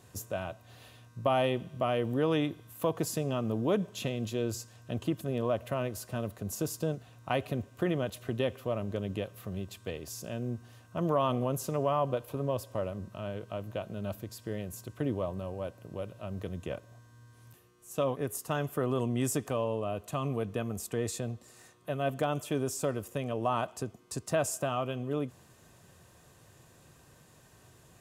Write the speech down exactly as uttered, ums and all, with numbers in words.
is that by, by really focusing on the wood changes and keeping the electronics kind of consistent, I can pretty much predict what I'm going to get from each bass. And I'm wrong once in a while, but for the most part, I'm, I, I've gotten enough experience to pretty well know what, what I'm going to get. So it's time for a little musical uh, tone wood demonstration. And I've gone through this sort of thing a lot to, to test out and really